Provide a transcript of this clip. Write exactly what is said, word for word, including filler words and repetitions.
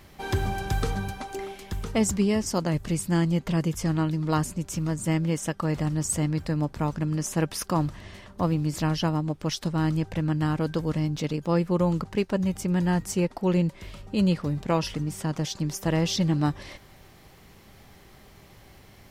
S B S odaje priznanje tradicionalnim vlasnicima zemlje sa koje danas emitujemo program na srpskom. Ovim izražavamo poštovanje prema narodu Vurenđer i Vojvurung, pripadnicima nacije Kulin i njihovim prošlim i sadašnjim starešinama,